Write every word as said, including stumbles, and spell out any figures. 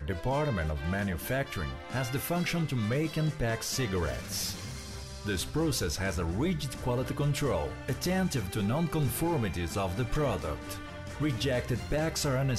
Department of Manufacturing has the function to make and pack cigarettes. This process has a rigid quality control, attentive to non-conformities of the product. Rejected packs are